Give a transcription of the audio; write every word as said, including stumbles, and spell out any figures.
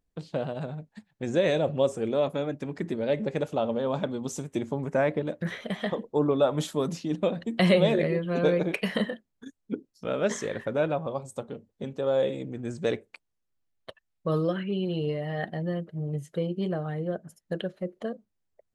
مش زي هنا في مصر، اللي هو فاهم انت ممكن تبقى راكبه كده في العربيه، واحد بيبص في التليفون بتاعك كده، قول له لا مش فاضي. اللي هو انت ايوه مالك ايوه انت؟ فاهمك. فبس يعني، فده لو هروح استقر. انت بقى ايه بالنسبه لك؟ والله، آه، انا بالنسبه لي لو عايزه استقر في حته،